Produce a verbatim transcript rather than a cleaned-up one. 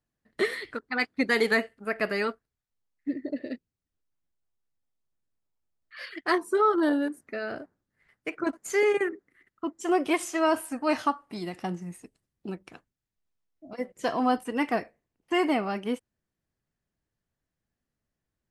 こっから下り坂だよ。あ、そうなんですか。で、こっち、こっちの夏至はすごいハッピーな感じですよ。なんか、めっちゃお祭り、なんか、スウェーデンは夏